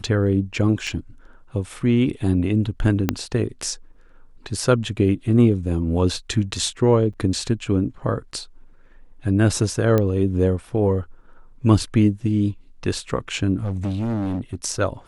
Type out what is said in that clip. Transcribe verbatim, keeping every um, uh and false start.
voluntary junction of free and independent states. To subjugate any of them was to destroy constituent parts, and necessarily, therefore, must be the destruction of the Union itself.